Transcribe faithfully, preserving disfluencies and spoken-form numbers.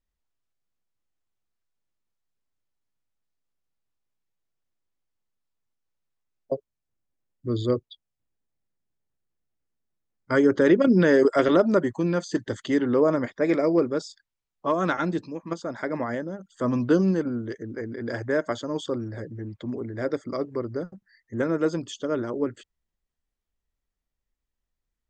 بالظبط. ايوه تقريبا. اغلبنا بيكون نفس التفكير، اللي هو انا محتاج الاول بس اه انا عندي طموح مثلا حاجه معينه، فمن ضمن ال ال ال الاهداف عشان اوصل لله- للطمو- للهدف الاكبر ده، اللي انا لازم تشتغل الاول